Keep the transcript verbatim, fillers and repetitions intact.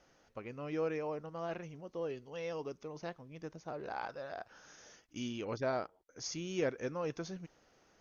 para que no llore, oye, no me agarres mi moto de nuevo, que tú no sabes con quién te estás hablando. Y, o sea, sí, er- eh, no, entonces